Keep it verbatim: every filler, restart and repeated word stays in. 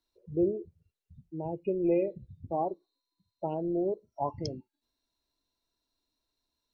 Bill McKinlay, Park, Panmure, Auckland.